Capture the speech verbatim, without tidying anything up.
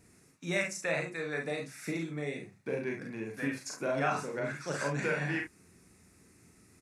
Jetzt, der hat, der hat viel mehr. Der hat irgendwie fünfzig Tage ja. sogar. Und, äh,